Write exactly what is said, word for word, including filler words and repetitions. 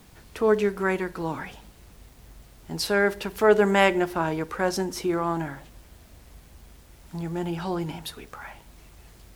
toward your greater glory and serve to further magnify your presence here on earth. In your many holy names we pray.